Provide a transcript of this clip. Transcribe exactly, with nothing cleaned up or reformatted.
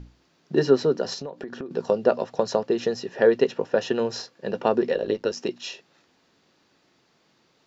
This also does not preclude the conduct of consultations with heritage professionals and the public at a later stage.